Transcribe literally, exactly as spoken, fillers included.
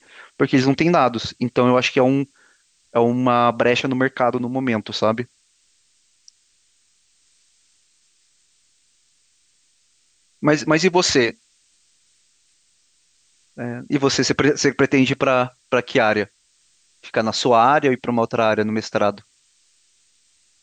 porque eles não têm dados. Então eu acho que é um, é uma brecha no mercado no momento, sabe? Mas, mas e você? É, e você, você, pre- você pretende ir para para que área? Ficar na sua área ou ir para uma outra área no mestrado?